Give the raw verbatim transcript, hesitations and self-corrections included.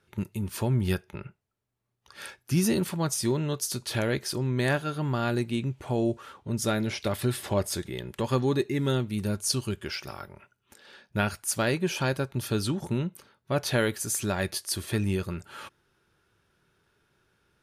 informierten. Diese Information nutzte Terex, um mehrere Male gegen Poe und seine Staffel vorzugehen, doch er wurde immer wieder zurückgeschlagen. Nach zwei gescheiterten Versuchen war Terex es leid zu verlieren